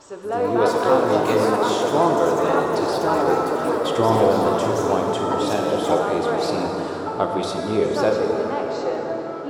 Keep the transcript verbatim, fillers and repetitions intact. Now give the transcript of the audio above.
He was economy getting stronger than anticipated, stronger than the two point two percent or so pace we've seen of recent years. That,